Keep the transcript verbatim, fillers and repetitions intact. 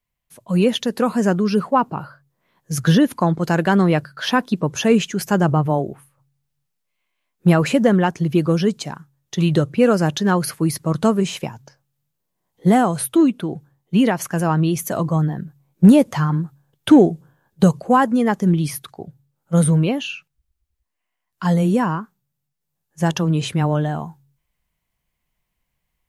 w o jeszcze trochę za dużych łapach, z grzywką potarganą jak krzaki po przejściu stada bawołów. Miał siedem lat lwiego życia, czyli dopiero zaczynał swój sportowy świat. Leo, stój tu! Lira wskazała miejsce ogonem. Nie tam, tu, dokładnie na tym listku. Rozumiesz? Ale ja... zaczął nieśmiało Leo.